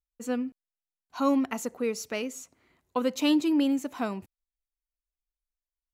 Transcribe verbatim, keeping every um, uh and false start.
home as a queer space, or the changing meanings of home